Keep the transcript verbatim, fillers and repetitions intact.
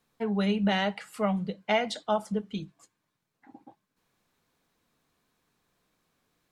my way back from the edge of the pit.